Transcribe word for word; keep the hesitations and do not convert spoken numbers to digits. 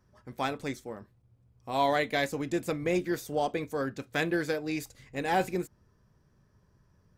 and find a place for him. Alright guys, so we did some major swapping for our defenders at least, and as you can